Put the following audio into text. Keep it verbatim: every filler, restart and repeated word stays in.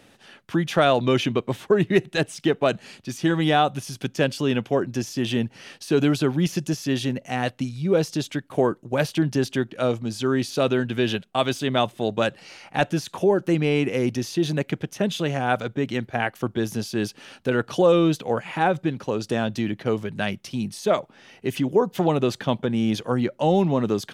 pre-trial motion. But before you hit that skip button, just hear me out. This is potentially an important decision. So there was a recent decision at the U S District Court, Western District of Missouri Southern Division. Obviously a mouthful, but at this court, they made a decision that could potentially have a big impact for businesses that are closed or have been closed down due to COVID nineteen. So if you work for one of those companies or you own one of those